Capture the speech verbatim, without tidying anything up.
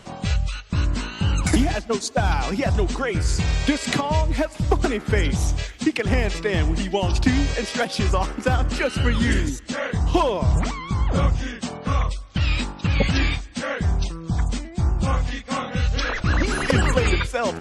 He has no style, he has no grace. This Kong has a funny face. He can handstand when he wants to and stretch his arms out just for you. Huh. He played himself